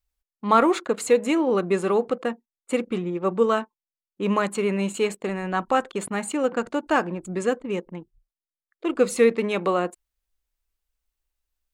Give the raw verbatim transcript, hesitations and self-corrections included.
Марушка все делала без ропота, терпелива была, и материны и сестрины нападки сносила, как тот агнец безответный. Только все это не было от